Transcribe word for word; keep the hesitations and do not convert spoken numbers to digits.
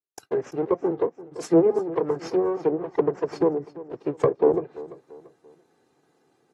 El siguiente punto, recibimos información, tenemos conversaciones, aquí faltó